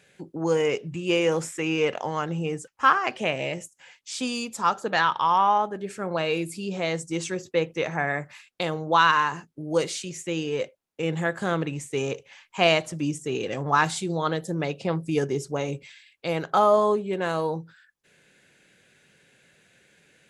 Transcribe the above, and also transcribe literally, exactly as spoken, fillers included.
what D L said on his podcast, she talks about all the different ways he has disrespected her and why what she said in her comedy set had to be said and why she wanted to make him feel this way. And, oh, you know,